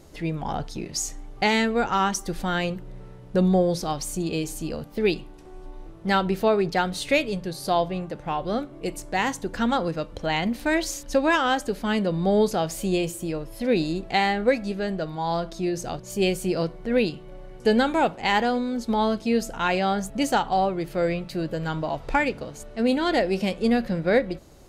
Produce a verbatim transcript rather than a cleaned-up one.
three molecules. And we're asked to find the moles of C A C O three. Now, before we jump straight into solving the problem, it's best to come up with a plan first. So we're asked to find the moles of C A C O three, and we're given the molecules of C A C O three. The number of atoms, molecules, ions, these are all referring to the number of particles. And we know that we can interconvert